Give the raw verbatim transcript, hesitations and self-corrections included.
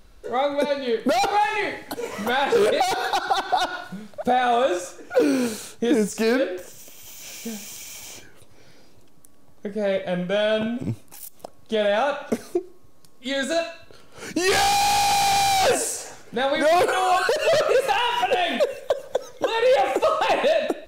Wrong menu. No. Menu. Magic. Powers. His, His skin. skin. Okay, and then get out. Use it. Yes! Now we no. know what is happening. Lydia, fight it.